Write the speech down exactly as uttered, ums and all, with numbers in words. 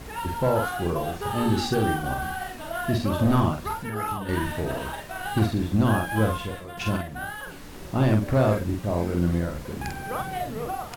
the false world and the silly one. This is not nineteen eighty-four. This is not Russia or China. I am proud to be called an American.